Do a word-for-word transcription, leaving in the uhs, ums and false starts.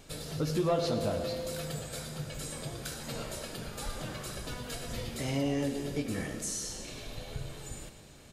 Let's do lunch sometimes. And ignorance.